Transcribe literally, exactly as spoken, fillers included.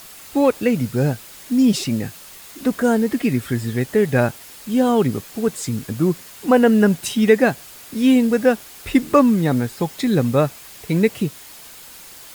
ꯄꯣꯠ ꯂꯩꯔꯤꯕ ꯃꯤꯁꯤꯡꯅ ꯗꯨꯀꯥꯟ ꯑꯗꯨꯒꯤ ꯔꯦꯐ꯭ꯔꯤꯖꯔꯦꯇꯔꯗ ꯌꯥꯎꯔꯤꯕ ꯄꯣꯠꯁꯤꯡ ꯑꯗꯨ ꯃꯅꯝ ꯅꯝꯊꯤꯔꯒ ꯌꯦꯡꯕꯗ ꯐꯤꯚꯝ ꯌꯥꯝꯅ ꯁꯣꯛꯆꯤꯜꯂꯝꯕ ꯊꯦꯡꯅꯈꯤ꯫